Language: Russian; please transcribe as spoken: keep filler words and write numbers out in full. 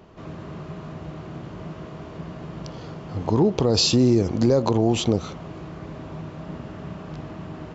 групп россия для грустных